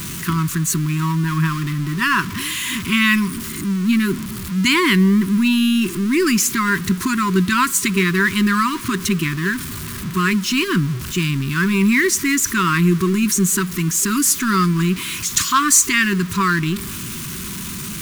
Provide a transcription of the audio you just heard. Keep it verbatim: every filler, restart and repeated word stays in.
conference, and we all know how it ended up. And, you know, then we really start to put all the dots together, and they're all put together by Jim, Jamie. I mean, here's this guy who believes in something so strongly, he's tossed out of the party,